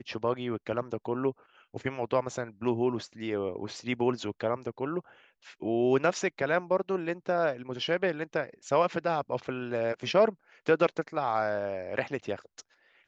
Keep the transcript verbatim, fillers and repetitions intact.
بيتش باجي والكلام ده كله، وفي موضوع مثلا البلو هول والثري والثري بولز والكلام ده كله. ف- ونفس الكلام برضو اللي انت المتشابه اللي انت سواء في دهب او في ال- في شرم تقدر تطلع آه، رحله يخت.